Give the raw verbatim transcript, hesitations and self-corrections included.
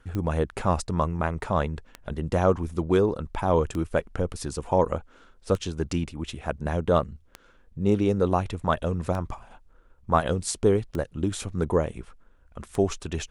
whom I had cast among mankind, and endowed with the will and power to effect purposes of horror, such as the deed which he had now done, nearly in the light of my own vampire, my own spirit let loose from the grave, and forced to destroy